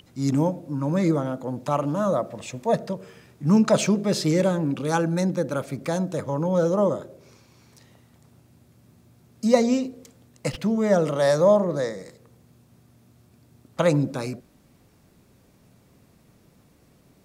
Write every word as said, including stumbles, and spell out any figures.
Y no, no me iban a contar nada, por supuesto. Nunca supe si eran realmente traficantes o no de droga. Y allí estuve alrededor de treinta y